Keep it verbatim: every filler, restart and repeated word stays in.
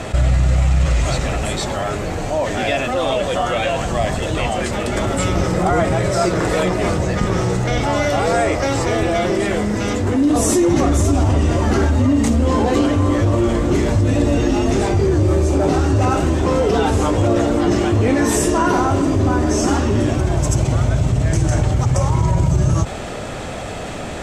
He's got a nice car. Oh, you got a little bit drive. All right, nice to see you. Thank you. All right, good. How are you? When you see what's like, you know. In a smile, my son.